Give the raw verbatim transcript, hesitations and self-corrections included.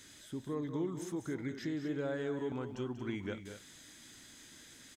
Sopra il golfo che riceve da Euro maggior briga.